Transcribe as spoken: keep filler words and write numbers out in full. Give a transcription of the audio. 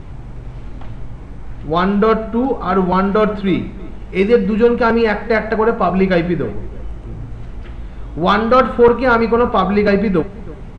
One dot two আর one dot three এদের দুজনকে আমি একটা একটা করে পাবলিক আইপি দেবো। ওয়ান ডট ফোর কে আমি কোনো পাবলিক আইপি দেবো